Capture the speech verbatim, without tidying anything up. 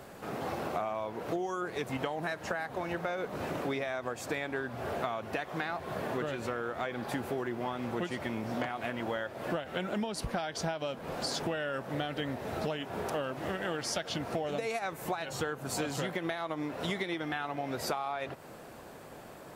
Uh, or if you don't have track on your boat, we have our standard uh, deck mount, which right. is our item two forty-one, which, which you can mount anywhere. Right, and, and most kayaks have a square mounting plate or, or, or section for them. They have flat yeah. surfaces. Right. You can mount them. You can even mount them on the side.